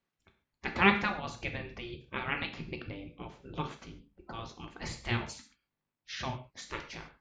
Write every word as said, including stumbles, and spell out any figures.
The character was given the ironic nickname of "Lofty" because of Estelle's short stature.